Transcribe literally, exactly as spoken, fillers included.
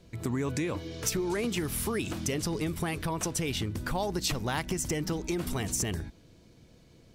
The real deal. To arrange your free dental implant consultation, call the Chilacas Dental Implant Center.